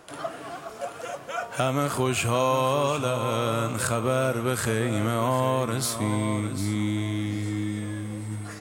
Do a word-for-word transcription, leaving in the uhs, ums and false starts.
همه خوشحالن خبر به خیمه آرسی.